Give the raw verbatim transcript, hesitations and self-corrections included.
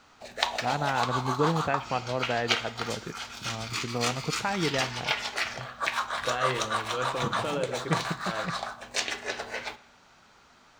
لا انا انا بالنسبه لي متعايش مع الحوار ده عادي لحد دلوقتي. ما مش اللي هو انا كنت عيل يعني عادي. ده ايوه، انت مقتنع انك انت